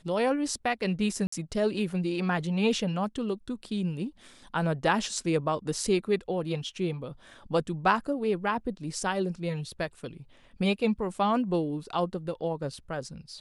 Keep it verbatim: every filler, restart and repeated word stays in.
Loyal respect and decency tell even the imagination not to look too keenly and audaciously about the sacred audience chamber, but to back away rapidly, silently, and respectfully, making profound bows out of the august presence.